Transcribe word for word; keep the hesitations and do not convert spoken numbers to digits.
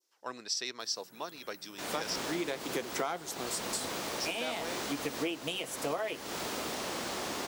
Or I'm going to save myself money by doing if this. If I could read, I could get a driver's license. And you could read me a story.